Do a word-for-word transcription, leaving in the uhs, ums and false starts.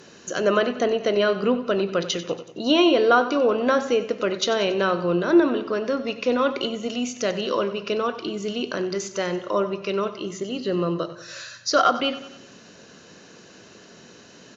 அந்த மாதிரி தனித்தனியாக குரூப் பண்ணி படிச்சிருப்போம். ஏன் எல்லாத்தையும் ஒன்றா சேர்த்து படித்தா என்ன ஆகும்னா நம்மளுக்கு வந்து we cannot easily study or we cannot easily understand or we cannot easily remember. So அப்படி